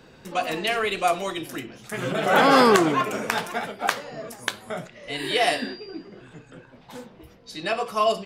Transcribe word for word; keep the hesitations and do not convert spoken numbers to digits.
and narrated by Morgan Freeman. And yet, she never calls me